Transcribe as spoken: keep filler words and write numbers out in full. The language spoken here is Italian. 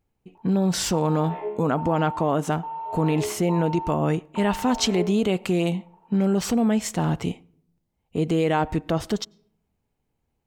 Non sono una buona cosa. Con il senno di poi era facile dire che non lo sono mai stati. Ed era piuttosto